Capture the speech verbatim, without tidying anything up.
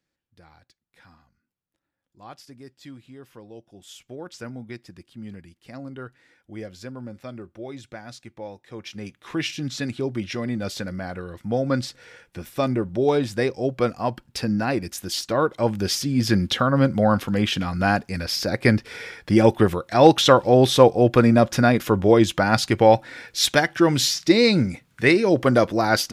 dot com. Lots to get to here for local sports. Then we'll get to the community calendar. We have Zimmerman Thunder boys basketball coach Nate Christensen. He'll be joining us in a matter of moments. The Thunder boys, they open up tonight. It's the start of the season tournament. More information on that in a second. The Elk River Elks are also opening up tonight for boys basketball. Spectrum Sting, they opened up last